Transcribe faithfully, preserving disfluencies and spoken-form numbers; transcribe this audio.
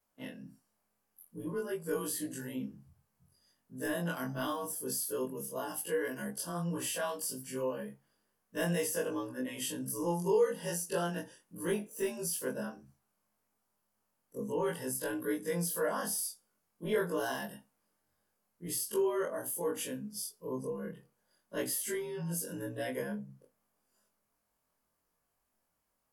and we were like those who dream. Then our mouth was filled with laughter, and our tongue with shouts of joy. Then they said among the nations, the Lord has done great things for them. The Lord has done great things for us. We are glad. Restore our fortunes, O Lord, like streams in the Negeb.